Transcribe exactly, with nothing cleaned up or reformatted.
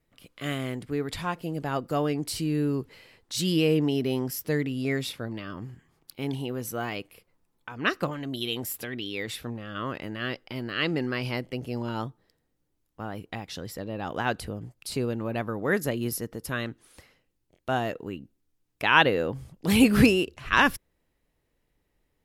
and we were talking about going to G A meetings thirty years from now. And he was like, I'm not going to meetings thirty years from now. And I, and I'm in my head thinking, well, well, I actually said it out loud to him too, in whatever words I used at the time, but we got to, like, we have to.